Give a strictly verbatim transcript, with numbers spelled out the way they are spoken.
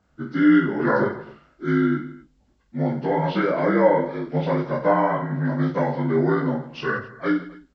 Este, obviamente, eh, montón, no sé, había, eh, González Catán, también está bastante bueno. Sí. Hay,